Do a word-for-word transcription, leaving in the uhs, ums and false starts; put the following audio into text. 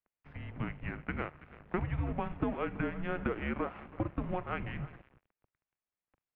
di bagian tengah. Kami juga memantau adanya daerah pertemuan angin